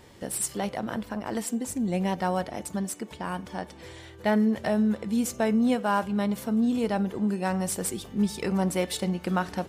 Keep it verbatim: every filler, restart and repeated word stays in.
dass es vielleicht am Anfang alles ein bisschen länger dauert, als man es geplant hat. Dann, ähm, wie es bei mir war, wie meine Familie damit umgegangen ist, dass ich mich irgendwann selbstständig gemacht habe